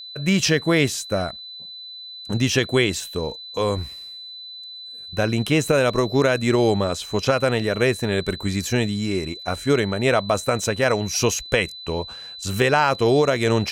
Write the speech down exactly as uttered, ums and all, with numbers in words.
Dice questa, dice questo, uh, dall'inchiesta della Procura di Roma, sfociata negli arresti e nelle perquisizioni di ieri, affiora in maniera abbastanza chiara un sospetto, svelato ora che non